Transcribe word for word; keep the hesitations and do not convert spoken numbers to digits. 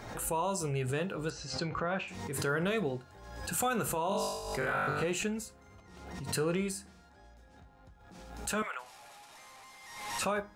files in the event of a system crash if they're enabled. To find the files, go to Applications, Utilities, Terminal. Type